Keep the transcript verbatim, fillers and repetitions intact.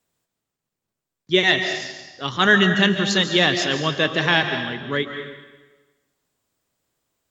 Yes, one hundred ten percent yes. I want that to happen, like right